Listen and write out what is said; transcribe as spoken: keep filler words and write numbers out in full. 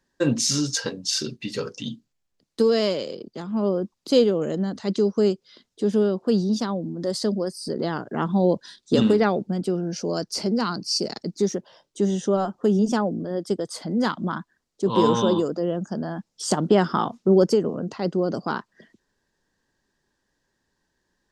认知层次比较低。对，然后这种人呢，他就会就是会影响我们的生活质量，然后也会让我们就是说成长起来，嗯、就是就是说会影响我们的这个成长嘛。就比如说有的人可能想变好，哦、如果这种人太多的话。